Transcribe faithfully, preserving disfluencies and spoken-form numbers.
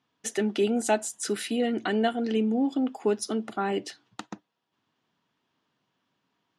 ist im Gegensatz zu vielen anderen Lemuren kurz und breit.